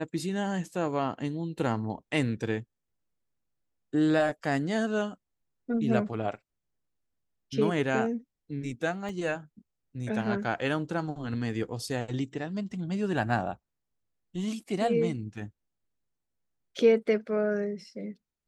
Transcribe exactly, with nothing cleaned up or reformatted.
La piscina estaba en un tramo entre la Cañada y la Ujú. Polar. No era Chicle. ni tan allá ni tan Ajá. acá. Era un tramo en el medio. O sea, literalmente en medio de la nada. ¿Qué, Literalmente. qué te puedo decir?